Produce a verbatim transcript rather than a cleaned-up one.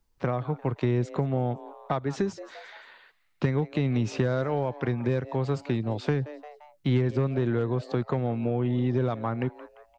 trabajo porque es como, a veces tengo que iniciar o aprender cosas que no sé y es donde luego estoy como muy de la mano